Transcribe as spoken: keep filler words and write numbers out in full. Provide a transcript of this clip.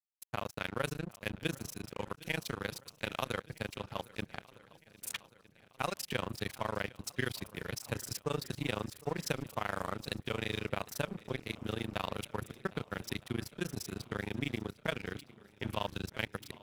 Palestine residents and businesses over cancer risks and other potential health impacts. Alex Jones, a far-right conspiracy theorist, has disclosed that he owns forty-seven firearms and donated about seven point eight million dollars worth of cryptocurrency to his businesses during a meeting with creditors involved in his bankruptcy.